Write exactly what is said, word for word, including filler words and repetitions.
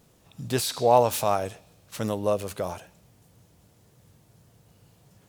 disqualified from the love of God.